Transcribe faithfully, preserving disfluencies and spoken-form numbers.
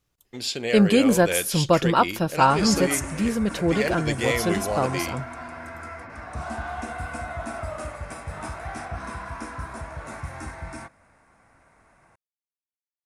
Im Gegensatz zum Bottom-up-Verfahren setzt diese Methodik an den Wurzeln des Baumes an.